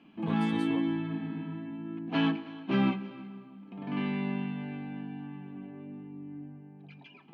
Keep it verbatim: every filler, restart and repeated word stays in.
quoi que ce soit.